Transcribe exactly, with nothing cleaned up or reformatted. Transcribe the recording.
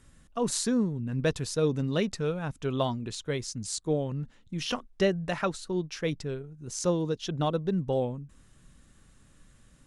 Oh, soon, and better so than later, after long disgrace and scorn, you shot dead the household traitor, the soul that should not have been born.